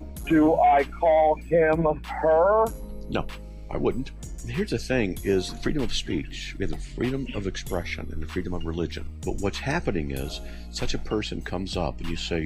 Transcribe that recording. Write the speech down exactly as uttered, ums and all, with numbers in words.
Do I call him her? No, I wouldn't. Here's the thing, is freedom of speech. We have the freedom of expression and the freedom of religion. But what's happening is, such a person comes up and you say,